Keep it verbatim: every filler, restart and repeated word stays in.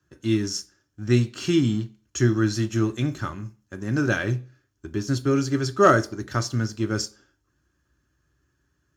is the key to residual income. At the end of the day, the business builders give us growth, but the customers give us